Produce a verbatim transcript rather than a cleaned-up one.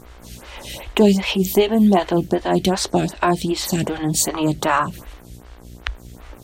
Doedd hi ddim yn meddwl byddai dosbarth ar ddydd Sadwrn yn syniad da.